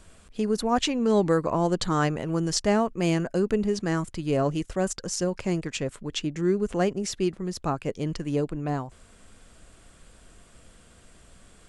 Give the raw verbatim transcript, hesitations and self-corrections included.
He was watching Milburgh all the time, and when the stout man opened his mouth to yell, he thrust a silk handkerchief, which he drew with lightning speed from his pocket, into the open mouth.